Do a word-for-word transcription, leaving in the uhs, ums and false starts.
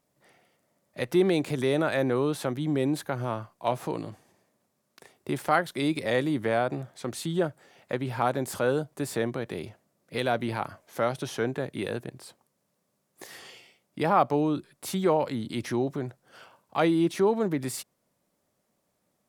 at det med en kalender er noget, som vi mennesker har opfundet. Det er faktisk ikke alle i verden, som siger, at vi har den tredje december i dag, eller at vi har første søndag i advent. Jeg har boet ti år i Etiopien, og i Etiopien vil det sige,